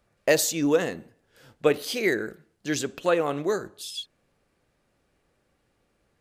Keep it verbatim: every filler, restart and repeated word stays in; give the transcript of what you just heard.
S U N. But here, there's a play on words.